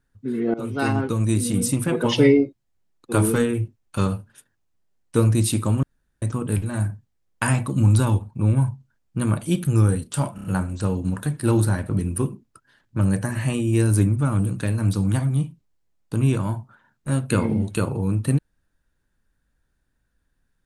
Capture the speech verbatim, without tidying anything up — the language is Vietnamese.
Thì ờ, Tường Tường ra Tường thì chỉ xin phép uống cà có phê. cà Ừ. phê. Ờ, Tường thì chỉ có một cái thôi, đấy là ai cũng muốn giàu đúng không? Nhưng mà ít người chọn làm giàu một cách lâu dài và bền vững, mà người ta hay ờ, dính vào những cái làm giàu nhanh ấy. Tuấn hiểu không? Ờ, Ừ. kiểu kiểu thế